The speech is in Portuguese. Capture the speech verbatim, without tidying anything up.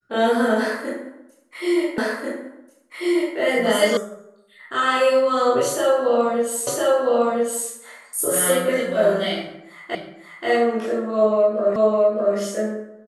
Aham, Você verdade. gosta? Ai, eu amo Star Wars, Star Wars. Sou Ai, super muito bom, fã. né? É muito bom, eu gosto.